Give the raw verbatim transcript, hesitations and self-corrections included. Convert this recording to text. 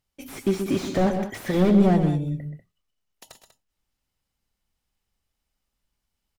Sitz ist die Stadt Zrenjanin.